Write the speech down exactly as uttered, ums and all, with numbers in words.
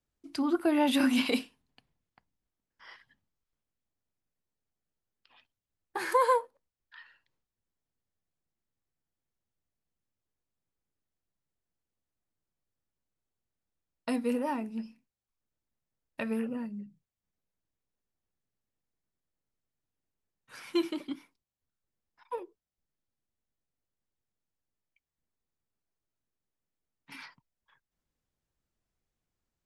Tudo que eu já joguei. É verdade. É verdade.